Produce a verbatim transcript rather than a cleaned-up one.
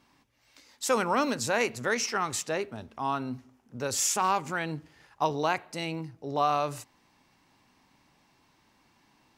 So in Romans eight, it's a very strong statement on the sovereign, electing love.